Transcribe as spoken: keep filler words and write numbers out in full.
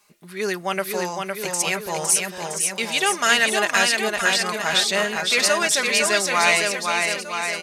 really wonderful, really wonderful examples. examples. If you don't mind, I'm going to ask you a personal question. There's always a reason why.